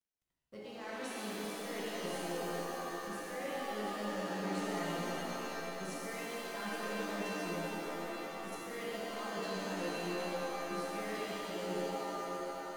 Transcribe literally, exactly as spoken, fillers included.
The guitar was named the Spirit because they were the spirit of wisdom and understanding, the spirit of counsel and fortitude, the spirit of knowledge and ability, the spirit of faith.